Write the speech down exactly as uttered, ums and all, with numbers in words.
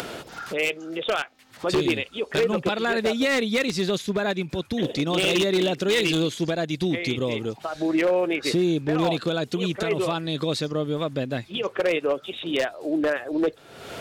Eh, insomma, voglio sì, dire, io credo per non che parlare di ieri, ieri si sono superati un po' tutti, no? Ieri, Tra ieri e l'altro ieri, ieri si sono superati tutti, sì, proprio. Sì, Burioni, sì, sì Burioni quella twittano, credo, fanno cose proprio, vabbè, dai. Io credo ci sia un, un